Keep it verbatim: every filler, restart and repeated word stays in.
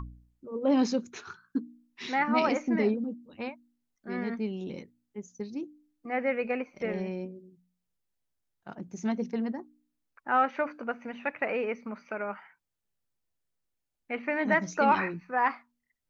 والله ما شُفته. ما هو ما اسم اسم بيومي فؤاد في إمم. نادي ال السري؟ نادي الرجال السري. آآ آه، أنتِ سمعتِ الفيلم ده؟ آه شُفته، بس مش فاكرة إيه اسمه الصراحة. الفيلم إحنا ده فاشلين أوي. تحفة.